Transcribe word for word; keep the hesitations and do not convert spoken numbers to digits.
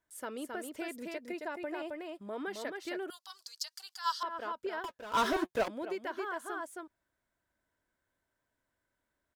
समीपस्थे द्विचक्रिकापणे मम शक्त्यनुरूपं द्विचक्रिकाः प्राप्य अहं प्रमुदितः आसम्।